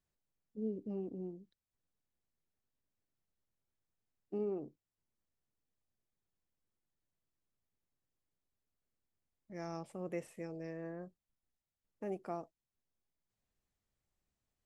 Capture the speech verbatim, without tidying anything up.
うんうんうん。うん。いやー、そうですよね。何か、